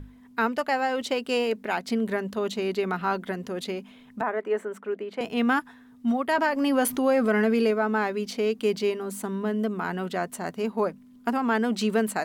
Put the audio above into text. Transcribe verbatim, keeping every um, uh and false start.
આમ તો કહેવાયું છે કે પ્રાચીન ગ્રંથો છે, જે મહાગ્રંથો છે, ભારતીય સંસ્કૃતિ છે, એમાં મોટાભાગની વસ્તુઓ એ વર્ણવી લેવામાં આવી છે કે જેનો સંબંધ માનવજાત સાથે હોય અથવા માનવ જીવન સાથે